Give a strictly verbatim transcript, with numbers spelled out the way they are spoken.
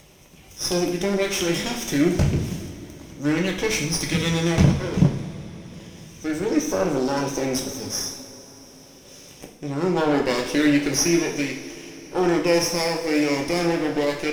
So you don't actually have to ruin your cushions to get in and out of the boat. We've really thought of a lot of things with this. You know, while we're back here, you can see that the owner does have a uh, downrigger bracket